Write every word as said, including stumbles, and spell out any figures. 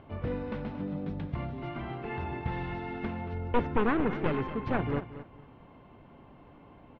Esperamos que al escucharlo